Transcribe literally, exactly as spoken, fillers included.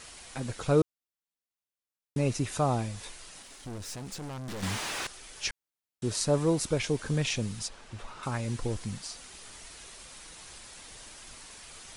At the close of eighteen eighty-five, he was sent to London with several special commissions of high importance.